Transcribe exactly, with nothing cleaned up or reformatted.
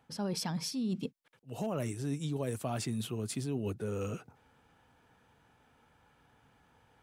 稍微详细一点。我后来也是意外的发现说，其实我的